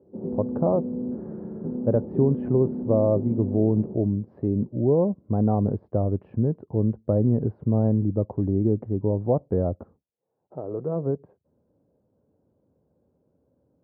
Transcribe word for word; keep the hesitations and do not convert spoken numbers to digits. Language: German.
Podcasts. Redaktionsschluss war wie gewohnt um zehn Uhr. Mein Name ist David Schmidt und bei mir ist mein lieber Kollege Gregor Wortberg. Hallo David.